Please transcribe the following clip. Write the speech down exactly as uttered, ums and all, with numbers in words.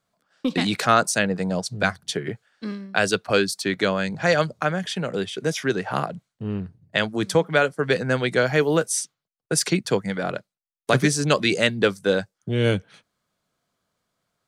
yeah. that you can't say anything else mm. back to, mm. as opposed to going, hey, I'm I'm actually not really sure. That's really hard. Mm. And we talk about it for a bit and then we go, hey, well, let's let's keep talking about it. Like this is not the end of the... Yeah.